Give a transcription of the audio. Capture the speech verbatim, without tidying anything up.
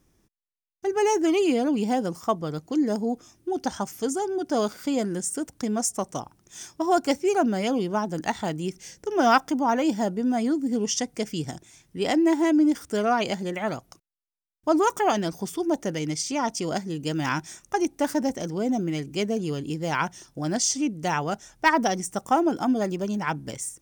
البلاذري يروي هذا الخبر كله متحفظا متوخيا للصدق ما استطاع، وهو كثيرا ما يروي بعض الأحاديث ثم يعقب عليها بما يظهر الشك فيها لأنها من اختراع أهل العراق. والواقع أن الخصومة بين الشيعة وأهل الجماعة قد اتخذت ألوانا من الجدل والإذاعة ونشر الدعوة بعد أن استقام الأمر لبني العباس،